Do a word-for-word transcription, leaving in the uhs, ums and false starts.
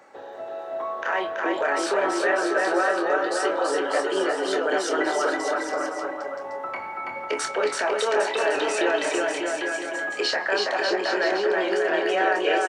Ay, ay, corazón, cuando seco de latidas de su corazón, expuesta a todas las tradiciones. Ella canta, canta una lluvia y una lluvia.